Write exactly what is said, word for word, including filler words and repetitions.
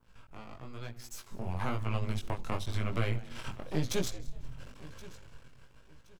uh, and the next, or however long this podcast is going to be, it's just